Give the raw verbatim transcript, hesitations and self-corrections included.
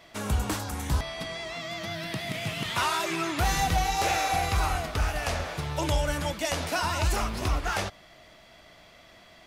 Are you ready? Yeah, I'm ready. 오늘의 너限界